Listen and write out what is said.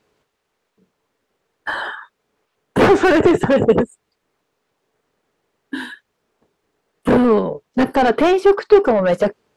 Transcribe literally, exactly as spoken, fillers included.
それです、それです。そう。だから転職とかもめちゃ